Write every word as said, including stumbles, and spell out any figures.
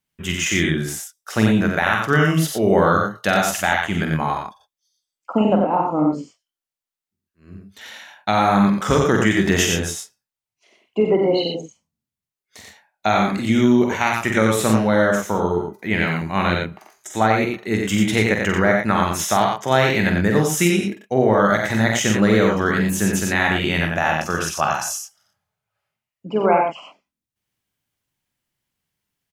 would you choose? Clean the bathrooms or dust, vacuum, and mop? Clean the bathrooms. Mm-hmm. Um, cook or do the dishes? Do the dishes. Um, you have to go somewhere for, you know, on a flight. Do you take a direct non-stop flight in a middle seat or a connection layover in Cincinnati in a bad first class? Direct.